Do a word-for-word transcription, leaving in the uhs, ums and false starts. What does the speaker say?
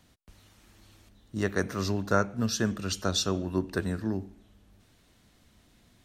I aquest resultat no sempre estàs segur d'obtenir-lo.